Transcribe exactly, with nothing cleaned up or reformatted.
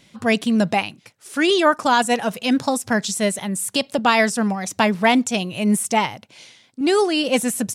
Breaking the bank. Free your closet of impulse purchases and skip the buyer's remorse by renting instead. Nuuly is a subscription